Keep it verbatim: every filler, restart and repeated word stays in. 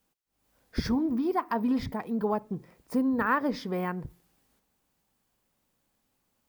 Schon wieder Awilschka in Garten, zehn Jahre schweren.